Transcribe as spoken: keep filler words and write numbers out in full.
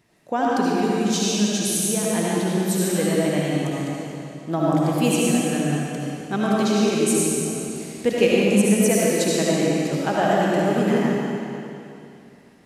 Quanto di più vicino ci sia all'introduzione della pena di morte, non morte fisica naturalmente, ma morte civile sì, perché un disgraziato che ci cade dentro avrà la vita rovinata.